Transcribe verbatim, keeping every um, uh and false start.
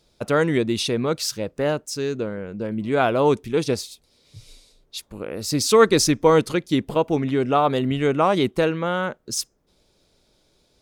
pattern où il y a des schémas qui se répètent, tu sais, d'un, d'un milieu à l'autre. Puis là, je, je pourrais, c'est sûr que c'est pas un truc qui est propre au milieu de l'art, mais le milieu de l'art, il est tellement...